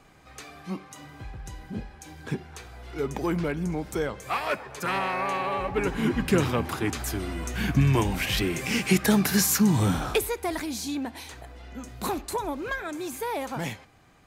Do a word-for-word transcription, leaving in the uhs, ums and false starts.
Le brume alimentaire à table. Car après tout, manger est un besoin. Et c'est tel régime. Prends-toi en main, misère. Mais